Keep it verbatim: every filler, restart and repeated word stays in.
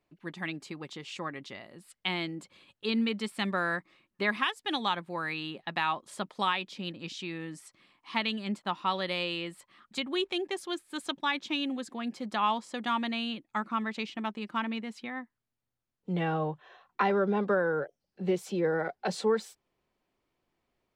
returning to, which is shortages. And in mid-December, there has been a lot of worry about supply chain issues heading into the holidays. Did we think this was the supply chain was going to also dominate our conversation about the economy this year? No. I remember this year, a source